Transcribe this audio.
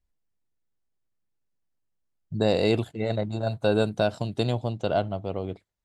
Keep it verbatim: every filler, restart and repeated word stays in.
ده ايه الخيانة دي؟ ده انت ده انت خنتني وخنت الأرنب يا راجل.